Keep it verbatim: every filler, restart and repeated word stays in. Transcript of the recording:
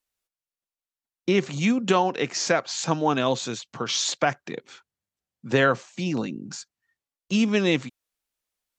if you don't accept someone else's perspective, their feelings, even if